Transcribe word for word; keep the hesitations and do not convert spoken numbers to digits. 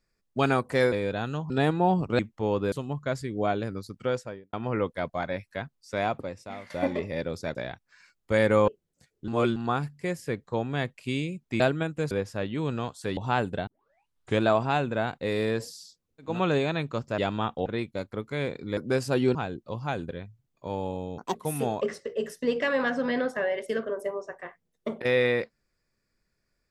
Bueno, que de verano tenemos tipo de, somos casi iguales, nosotros desayunamos lo que aparezca, sea pesado, sea ligero, sea, sea. Pero lo más que se come aquí, realmente es desayuno, se llama hojaldra, que la hojaldra es, como le digan en Costa, se llama rica, creo que le desayuno hojal- hojaldre, o Ah, sí, como, exp- explícame más o menos a ver si lo conocemos acá. eh,